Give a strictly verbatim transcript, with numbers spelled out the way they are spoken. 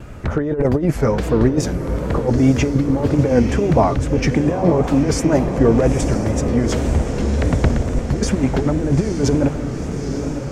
Created a refill for Reason called the J B Multiband Toolbox, which you can download from this link if you're a registered Reason user. This week, what I'm going to do is I'm going to